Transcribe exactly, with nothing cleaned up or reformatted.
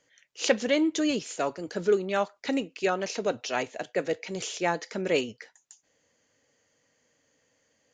Llyfryn dwyieithog yn cyflwyno cynigion y llywodraeth ar gyfer Cynulliad Cymreig.